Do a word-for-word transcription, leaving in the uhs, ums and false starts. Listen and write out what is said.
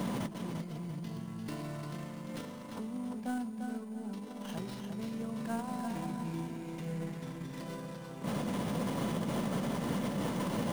孤单的我还是没有改变。